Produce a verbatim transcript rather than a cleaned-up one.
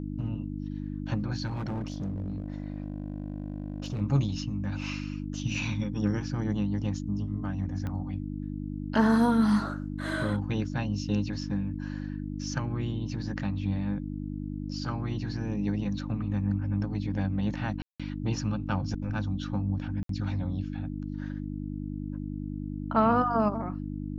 嗯，很多时候都挺挺不理性的，挺有的时候有点有点神经吧，有的时候会啊，就会犯一些就是稍微就是感觉稍微就是有点聪明的人，可能都会觉得没太没什么脑子的那种错误，他可能就很容易犯。嗯。哦，